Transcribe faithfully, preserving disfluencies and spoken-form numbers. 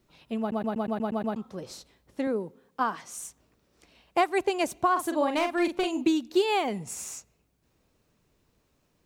in what we accomplish through us. Everything is possible and everything begins